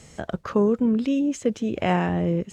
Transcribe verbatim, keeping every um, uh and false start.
og koge dem lige, så de er